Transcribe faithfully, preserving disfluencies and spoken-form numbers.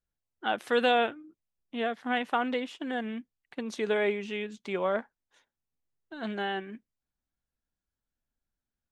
Uh, for the yeah, for my foundation and concealer, I usually use Dior, and then